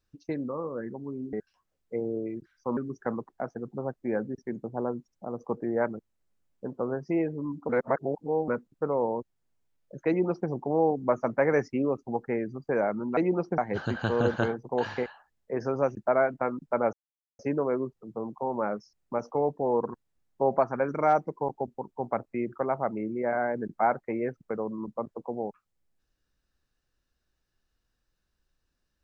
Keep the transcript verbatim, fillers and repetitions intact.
¿no? Algo muy, eh, solo buscando hacer otras actividades distintas a las, a las cotidianas. Entonces sí, es un problema como, pero es que hay unos que son como bastante agresivos, como que eso se dan, hay unos que la gente y todo, entonces como que eso es así tan, tan, tan así no me gustan, son como más, más como por, como pasar el rato, como, como por compartir con la familia en el parque y eso, pero no tanto como